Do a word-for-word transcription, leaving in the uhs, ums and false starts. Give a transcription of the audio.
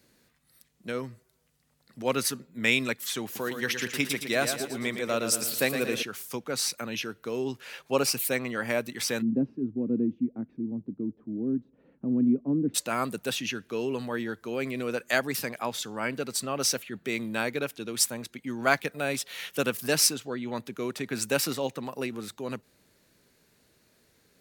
No. What does it mean? Like, so for, for your strategic, strategic yes, yes, what we mean by that is the thing that is your focus and is your goal. What is the thing in your head that you're saying, this is what it is you actually want to go towards? And when you understand that this is your goal and where you're going, you know that everything else around it, it's not as if you're being negative to those things, but you recognize that if this is where you want to go to, because this is ultimately what is going to